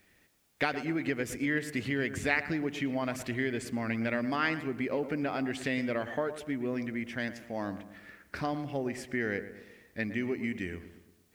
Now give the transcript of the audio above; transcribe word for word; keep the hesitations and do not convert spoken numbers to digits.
God, that you would give us ears to hear exactly what you want us to hear this morning, that our minds would be open to understanding, that our hearts be willing to be transformed. Come, Holy Spirit, and do what you do.